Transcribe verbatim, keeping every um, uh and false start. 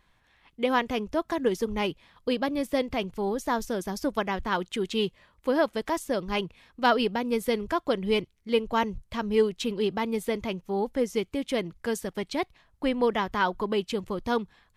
Để hoàn thành tốt các nội dung này, Ủy ban Nhân dân thành phố giao Sở Giáo dục và Đào tạo chủ trì, phối hợp với các sở ngành và Ủy ban Nhân dân các quận huyện liên quan tham mưu trình Ủy ban Nhân dân thành phố phê duyệt tiêu chuẩn cơ sở vật chất, quy mô đào tạo của bảy trường phổ thông